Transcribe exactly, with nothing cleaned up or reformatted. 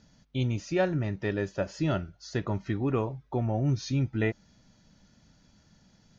Inicialmente la estación se configuró como un simple